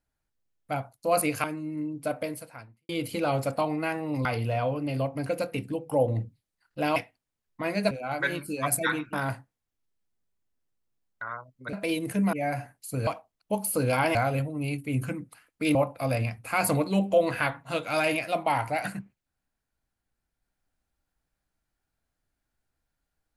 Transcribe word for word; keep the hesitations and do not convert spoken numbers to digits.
แบบตัวสีคันจะเป็นสถานที่ที่เราจะต้องนั่งไหลแล้วในรถมันก็จะติดลูกกรงแล้วมันก็จะเหลือเป็นมีเสือไซบีเรียอ่าเหมือนปีนขึ้นมาเสือพวกเสือเนี่ยอะไรพวกนี้ปีนขึ้นปีนรถอะไรเงี้ยถ้าสมมติลูกกรงหักเหิกอะไรเงี้ยลำบากแล้ว